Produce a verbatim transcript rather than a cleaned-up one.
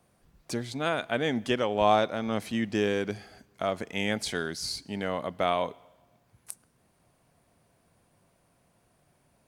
There's not, I didn't get a lot, I don't know if you did, of answers, you know, about